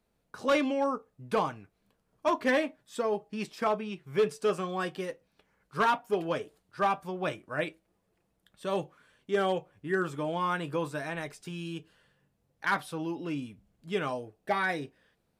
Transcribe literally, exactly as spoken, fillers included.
Claymore, done. Okay, so he's chubby. Vince doesn't like it. Drop the weight. Drop the weight, right? So, you know, years go on. He goes to N X T. Absolutely, you know, guy